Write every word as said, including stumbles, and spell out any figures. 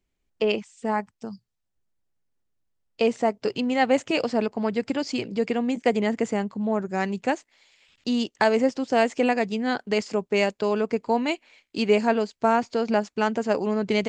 Exacto. Exacto. Y mira, ves que, o sea, lo, como yo quiero, sí, yo quiero mis gallinas que sean como orgánicas. Y a veces tú sabes que la gallina destropea todo lo que come y deja los pastos, las plantas, a- uno no tiene